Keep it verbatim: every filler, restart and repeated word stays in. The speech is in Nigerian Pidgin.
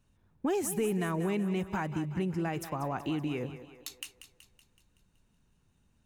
Wednesday na when NEPA dey bring light for our area.